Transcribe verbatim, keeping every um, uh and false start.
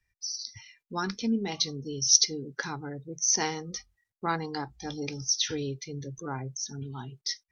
One can imagine these two covered with sand, running up a little street in the bright sunlight.